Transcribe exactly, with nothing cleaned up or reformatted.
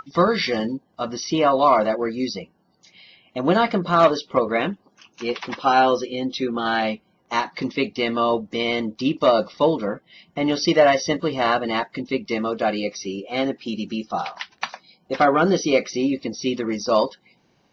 version of the C L R that we're using. And when I compile this program, it compiles into my app config demo bin debug folder, and you'll see that I simply have an app config demo dot E X E and a P D B file. If I run this E X E, you can see the result.